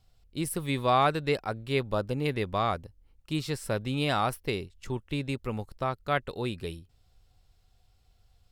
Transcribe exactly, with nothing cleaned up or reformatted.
इस विवाद दे अग्गें बधने दे बाद किश सदियें आस्तै छुट्टी दी प्रमुखता घट्ट होई गेई।